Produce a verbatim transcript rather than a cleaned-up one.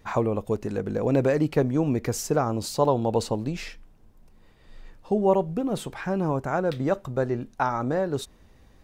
حول ولا قوة إلا بالله. وأنا بقالي كام يوم مكسلة عن الصلاة وما بصليش. هو ربنا سبحانه وتعالى بيقبل الأعمال